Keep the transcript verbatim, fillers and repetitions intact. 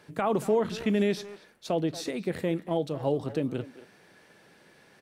Koude voorgeschiedenis zal dit zeker geen al te hoge temperatuur.